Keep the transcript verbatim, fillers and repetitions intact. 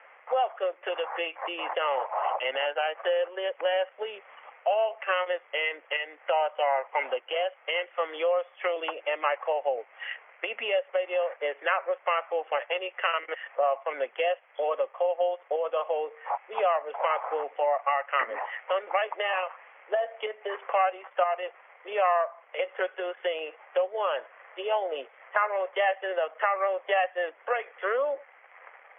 Welcome to the Big D Zone. And as I said last week, all comments and, and thoughts are from the guest and from yours truly and my co-host. B P S Radio is not responsible for any comments uh, from the guest or the co-host or the host. We are responsible for our comments. So right now, let's get this party started. We are introducing the one, the only, Tyrone Jackson of Tyrone Jackson's Breakthrough.